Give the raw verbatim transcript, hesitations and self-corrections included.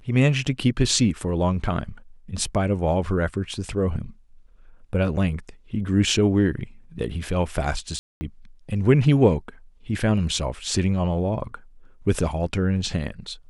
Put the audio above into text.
He managed to keep his seat for a long time, in spite of all of her efforts to throw him. But at length he grew so weary that he fell fast asleep, and when he woke, he found himself sitting on a log, with the halter in his hands,